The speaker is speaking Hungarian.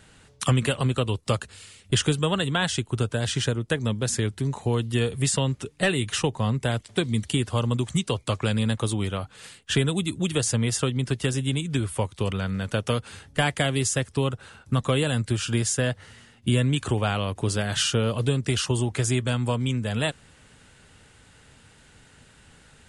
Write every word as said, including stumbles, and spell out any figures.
amik, amik adottak. És közben van egy másik kutatás is, erről tegnap beszéltünk, hogy viszont elég sokan, tehát több mint kétharmaduk nyitottak lennének az újra. És én úgy, úgy veszem észre, hogy mintha ez egy ilyen időfaktor lenne. Tehát a ká ká vé szektornak a jelentős része ilyen mikrovállalkozás, a döntéshozó kezében van minden le.